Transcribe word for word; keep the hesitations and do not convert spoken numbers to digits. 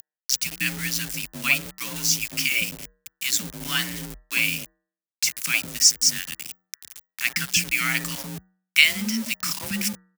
to members of the White Rose U K is one way to fight this insanity. That comes from the article, End the COVID